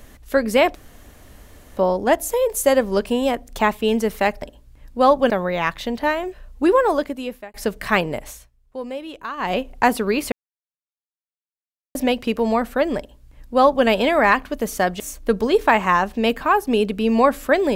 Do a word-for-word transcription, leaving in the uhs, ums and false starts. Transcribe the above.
For example, let's say instead of looking at caffeine's effect, well, when a reaction time, we want to look at the effects of kindness. Well, maybe I, as a researcher, make people more friendly. Well, when I interact with the subjects, the belief I have may cause me to be more friendly